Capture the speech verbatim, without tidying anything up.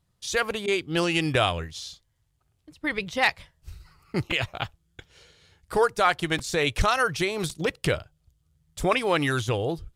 seventy-eight million dollars. That's a pretty big check. Yeah. Court documents say Connor James Litka, twenty-one years old,